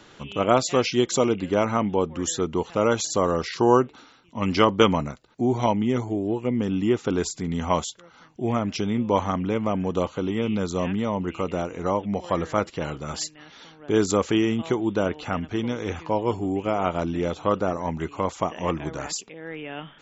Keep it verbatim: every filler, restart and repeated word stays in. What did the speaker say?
و قصد داشت یک سال دیگر هم با دوست دخترش سارا شورد آنجا بماند. او حامی حقوق ملی فلسطینی هاست. او همچنین با حمله و مداخله نظامی آمریکا در عراق مخالفت کرده است. به اضافه اینکه او در کمپین احقاق حقوق اقلیت‌ها در آمریکا فعال بوده است.